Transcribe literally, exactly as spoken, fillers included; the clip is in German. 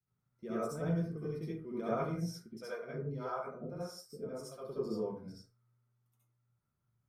Die Arzneimittelpolitik Bulgariens gibt seit einigen Jahren Anlass zu ernsthafter Besorgnis.